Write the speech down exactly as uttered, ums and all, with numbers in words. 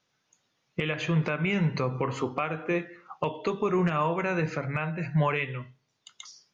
El Ayuntamiento, por su parte, optó por una obra de Fernández Moreno.